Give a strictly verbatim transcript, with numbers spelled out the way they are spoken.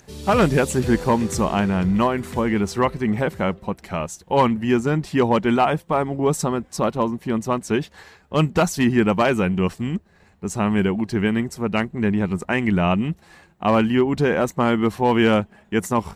Hallo und herzlich willkommen zu einer neuen Folge des Rocketing Healthcare Podcast. Und wir sind hier heute live beim Ruhr Summit zwanzig vierundzwanzig. Und dass wir hier dabei sein durften, das haben wir der Ute Werning zu verdanken, denn die hat uns eingeladen. Aber liebe Ute, erstmal, bevor wir jetzt noch